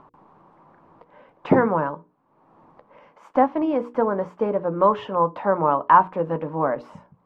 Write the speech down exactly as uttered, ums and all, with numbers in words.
Turmoil. Stephanie is still in a state of emotional turmoil after the divorce.